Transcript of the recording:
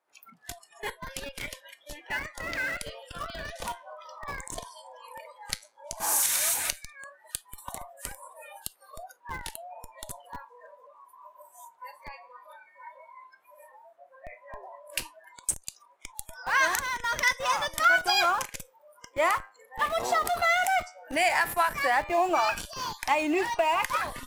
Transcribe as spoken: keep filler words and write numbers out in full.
Ja? Dan moet je zo bewaren. Nee, even wachten. Heb je honger? Ga je nu weg?